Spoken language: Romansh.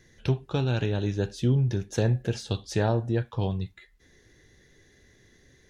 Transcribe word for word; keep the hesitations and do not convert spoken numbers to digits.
Tucca la realisaziun dil center social diaconic.